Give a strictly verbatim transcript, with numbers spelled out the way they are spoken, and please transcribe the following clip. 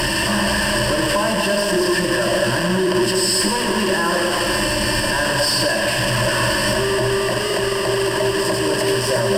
But if I adjust this pickup and I move it just slightly out, out of sec, this is what it's going to sound like.